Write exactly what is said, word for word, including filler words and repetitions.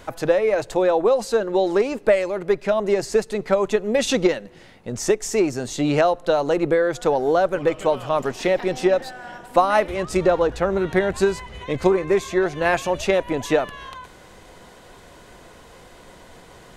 Today, as Toyelle Wilson will leave Baylor to become the assistant coach at Michigan. In six seasons, she helped uh, Lady Bears to eleven Big twelve Conference championships, five N C double A tournament appearances, including this year's national championship.